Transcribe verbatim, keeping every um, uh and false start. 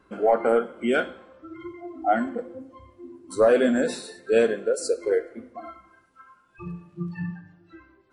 water here and xylene is there in the separate manner.